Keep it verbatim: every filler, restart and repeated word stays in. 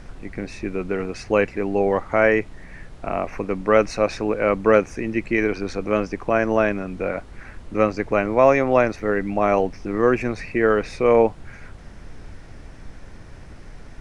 You can see that there's a slightly lower high uh, for the breadth, uh, breadth indicators. This advanced decline line and the advanced decline volume lines, very mild divergence here. So